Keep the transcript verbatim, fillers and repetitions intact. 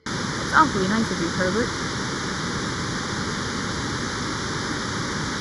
It's awfully nice of you, Herbert.